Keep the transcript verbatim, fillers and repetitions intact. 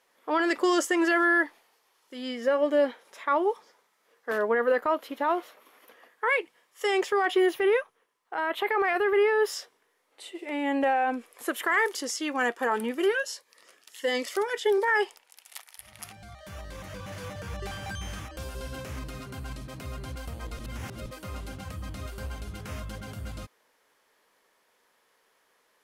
One of the coolest things ever, the Zelda towel, or whatever they're called, tea towels. Alright, thanks for watching this video. Uh, check out my other videos, and um, subscribe to see when I put out new videos. Thanks for watching, bye!